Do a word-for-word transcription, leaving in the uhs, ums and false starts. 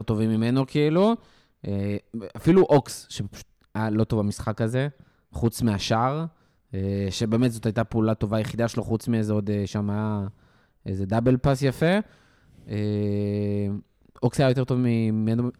טובים ממנו כאילו, אפילו אוקס, שפשוט היה לא טוב במשחק הזה, חוץ מהשאר, שבאמת זאת הייתה פעולה טובה היחידה שלו, חוץ מאיזה עוד שם היה איזה דאבל פאס יפה, אוקס היה יותר טוב ממנו,